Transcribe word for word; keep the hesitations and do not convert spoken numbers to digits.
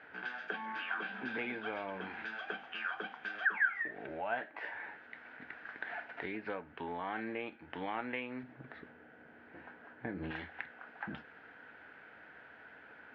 These, um, what? These are blonding, blonding, I mean,